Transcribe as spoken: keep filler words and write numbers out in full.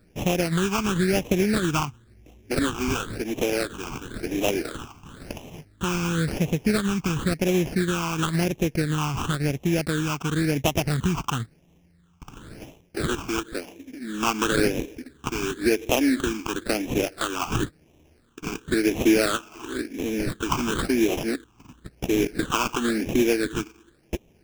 Para muy buenos días, feliz Navidad. Buenos días, feliz Navidad. Pues efectivamente se ha producido la muerte que nos advertía que iba a ocurrir el Papa Francisco. Un hombre de tanta importancia a la fe. Que decía en los últimos días, ¿eh? que estaba convencido de que